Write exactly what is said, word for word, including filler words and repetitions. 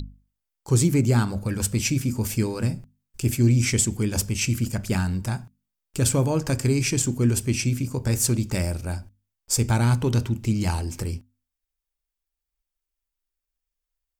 Così vediamo quello specifico fiore che fiorisce su quella specifica pianta, che a sua volta cresce su quello specifico pezzo di terra, separato da tutti gli altri.